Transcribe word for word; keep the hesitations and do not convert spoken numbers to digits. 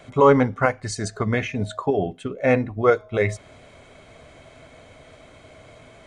Employment Practices Commission's call to end workplace